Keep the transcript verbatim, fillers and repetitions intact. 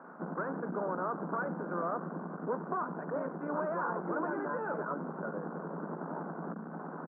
Rents are going up, prices are up. We're fucked. I can't see a way out. What am I going to do?